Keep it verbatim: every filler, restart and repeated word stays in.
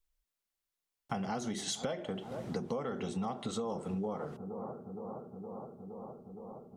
And as we suspected, the butter does not dissolve in water.